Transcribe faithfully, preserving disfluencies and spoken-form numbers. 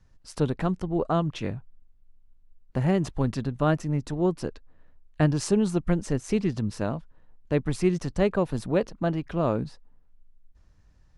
stood a comfortable armchair. The hands pointed invitingly towards it, and as soon as the prince had seated himself, they proceeded to take off his wet, muddy clothes.